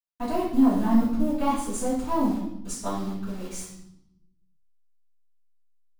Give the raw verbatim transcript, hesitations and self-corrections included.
I don't know, and I'm a poor guesser, so tell me, responded Grace.